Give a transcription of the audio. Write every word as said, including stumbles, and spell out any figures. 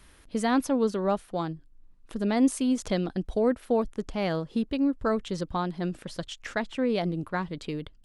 His answer was a rough one, for the men seized him and poured forth the tale, heaping reproaches upon him for such treachery and ingratitude.